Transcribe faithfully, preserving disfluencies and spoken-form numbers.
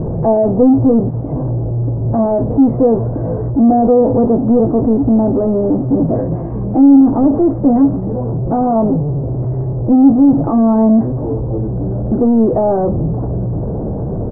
a vintage uh, piece of metal with a beautiful piece of metal in the center. And also stamped um, images on the uh,